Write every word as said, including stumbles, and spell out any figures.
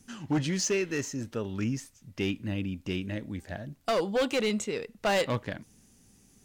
Would you say this is the least date nighty date night we've had? Oh, we'll get into it, but okay.